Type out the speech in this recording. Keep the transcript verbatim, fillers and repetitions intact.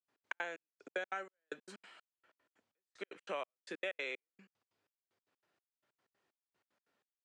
And then I read scripture today